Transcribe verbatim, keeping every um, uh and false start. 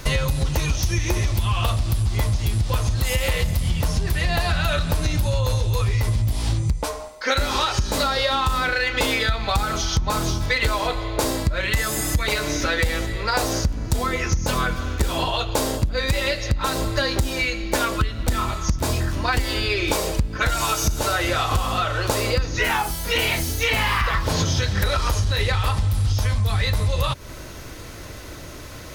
Неудержимо идти в последний смертный бой. Красная армия, марш, марш вперед! Реввоенсовет нас в бой зовет. Ведь от Тайги до британских морей Красная армия всем вместе! Так же красная сжимает власть.